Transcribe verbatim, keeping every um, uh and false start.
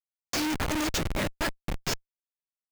information